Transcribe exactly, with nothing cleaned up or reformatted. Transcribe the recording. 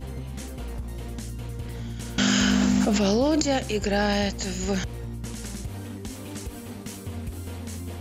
Володя играет в